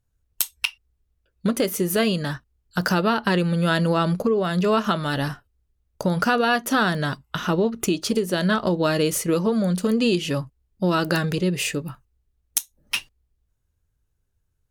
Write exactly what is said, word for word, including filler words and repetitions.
Mutetsi Zaina akaba ari munywani wa mukuru wanje w'ahamara, konka baataana ahaba obutiikirizana obwaresirweho omuntu ondiijo owagambire ebishuba.